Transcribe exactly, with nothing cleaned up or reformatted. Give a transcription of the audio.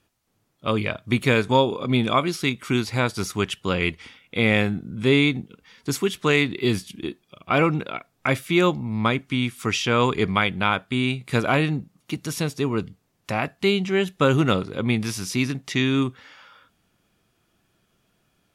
Oh, yeah, because, well, I mean, obviously Cruz has the Switchblade, and they, the Switchblade is, I don't, I feel might be for show, it might not be, because I didn't get the sense they were that dangerous, but who knows? I mean, this is season two.